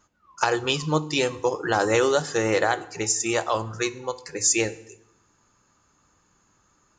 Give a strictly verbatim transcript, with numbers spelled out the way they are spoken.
Al mismo tiempo, la deuda federal crecía a un ritmo creciente.